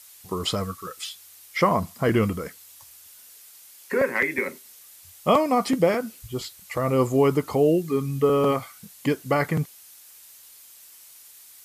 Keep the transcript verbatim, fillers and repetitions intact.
for Savage Riffs. Sean, how you doing today? Good. How you doing? Oh, not too bad. Just trying to avoid the cold and uh, get back in